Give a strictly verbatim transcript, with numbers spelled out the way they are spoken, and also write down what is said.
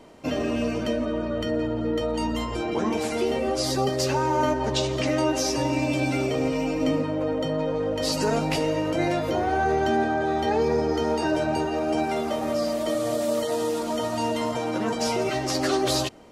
When you feel so tired but you can't sleep, stuck in reverse, and the tears come straight.